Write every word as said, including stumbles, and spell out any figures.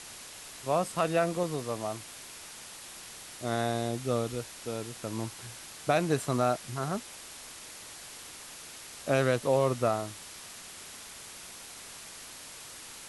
Valla salyangoz o zaman. Ee, doğru doğru tamam. Ben de sana hı hı. Evet oradan.